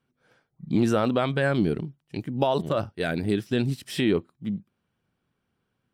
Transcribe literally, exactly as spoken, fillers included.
Mizahını ben beğenmiyorum. Çünkü balta yani heriflerin hiçbir şey yok. Bir